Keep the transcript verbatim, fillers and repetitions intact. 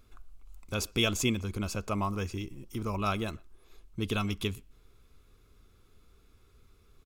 det här spelsinnet att kunna sätta Mandrex i, i bra lägen. Vilket han vilket